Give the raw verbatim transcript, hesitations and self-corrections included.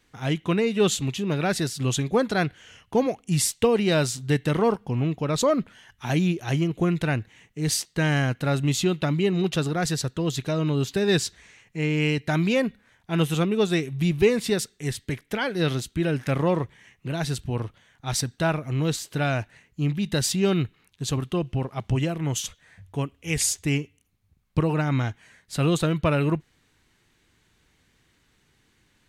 ahí con ellos, muchísimas gracias. Los encuentran como Historias de Terror con un Corazón. Ahí, ahí encuentran esta transmisión también. Muchas gracias a todos y cada uno de ustedes. Eh, también a nuestros amigos de Vivencias Espectrales, Respira el Terror. Gracias por aceptar nuestra invitación y sobre todo por apoyarnos con este programa. Saludos también para el grupo